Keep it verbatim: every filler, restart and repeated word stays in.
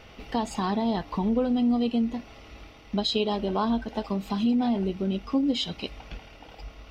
އެކާ ސާރާއާ ކޮންގުޅުމެއް އޮވިގެންތަ؟ ބަޝީރާގެ ވާހަކަތަކުން ފަހީމާއަށް ލިބުނީ ކުއްލި ޝޮކެއް